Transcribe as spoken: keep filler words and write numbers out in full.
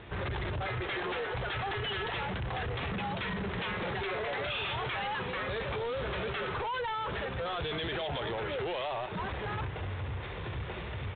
Cola! Ja, den nehme ich auch mal, glaube ich. Uah.